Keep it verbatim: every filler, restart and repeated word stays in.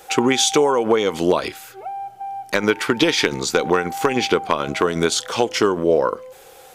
to restore a way of life and the traditions that were infringed upon during this culture war.